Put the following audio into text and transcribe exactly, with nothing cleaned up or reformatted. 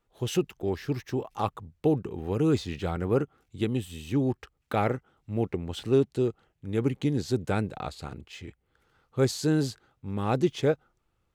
ہوٚسُد کٲشُر چھُ اکھ بوٚڑ وۄرٲسۍ جانور ییٚمِس زیوٗٹھ کَر، موٚٹ مٕسلہٕ تہٕ نیٚبرۍ کِنۍ زٕ دنٛد آسان چھِ ۔ ۂسۍ سٕنٛز مادٕ چھےٚ